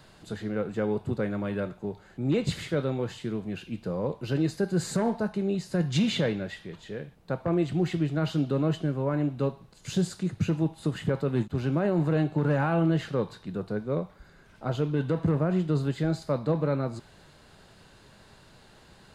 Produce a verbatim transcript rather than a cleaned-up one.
co się działo tutaj na Majdanku, mieć w świadomości również i to, że niestety są takie miejsca dzisiaj na świecie. Ta pamięć musi być naszym donośnym wołaniem do wszystkich przywódców światowych, którzy mają w ręku realne środki do tego, ażeby doprowadzić do zwycięstwa dobra nad złem.